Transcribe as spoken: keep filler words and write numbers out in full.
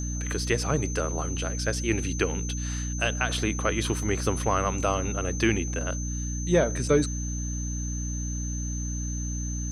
because yes, I need the lounge access, even if you don't. And actually quite useful for me because I'm flying up and down and I do need that. Yeah, because those